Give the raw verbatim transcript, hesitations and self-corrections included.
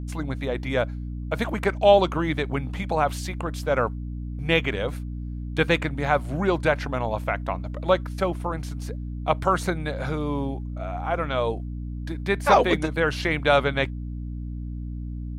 wrestling with the idea. I think we can all agree that when people have secrets that are negative, that they can have real detrimental effect on them. Like, so for instance, a person who, uh, I don't know, d- did something oh, the- that they're ashamed of and they